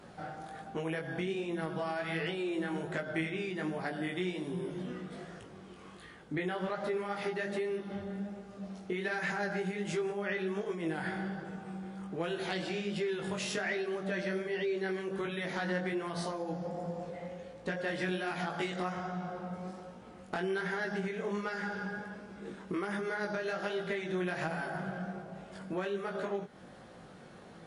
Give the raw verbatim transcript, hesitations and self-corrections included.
ملبين ضارعين مكبرين مهللين. بنظرة واحدة إلى هذه الجموع المؤمنة والحجيج الخشع المتجمعين من كل حدب وصوب تتجلى حقيقة أن هذه الأمة مهما بلغ الكيد لها والمكر